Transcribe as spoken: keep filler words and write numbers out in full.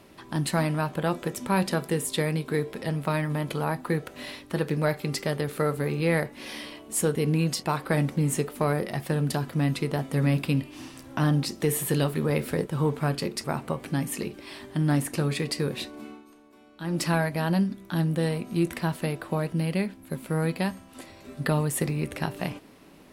and try and wrap it up. It's part of this Journey Group, environmental art group, that have been working together for over a year. So they need background music for a film documentary that they're making. And this is a lovely way for the whole project to wrap up nicely and nice closure to it. I'm Tara Gannon. I'm the Youth Cafe Coordinator for Foróige, Galway City Youth Cafe.